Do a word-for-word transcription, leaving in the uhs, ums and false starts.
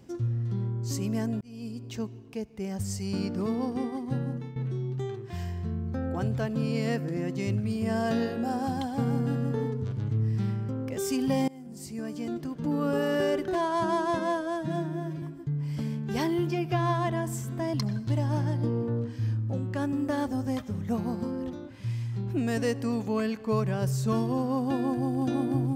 Si me han dicho que te has ido, cuánta nieve hay en mi alma, qué silencio hay en tu puerta. Y al llegar hasta el umbral, un candado de dolor me detuvo el corazón.